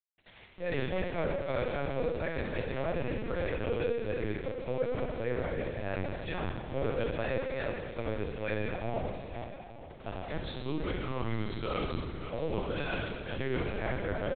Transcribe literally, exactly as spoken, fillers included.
Yeah, he was playing for a second. I think I didn't really know that he was a full playwright, and what was it like? Yeah, some of his plays at home. Uh, Absolutely, no, he was uh, all of that. He was an actor.